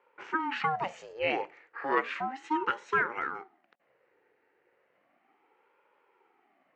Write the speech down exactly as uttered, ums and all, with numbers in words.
丰收的喜悦和舒心的笑容。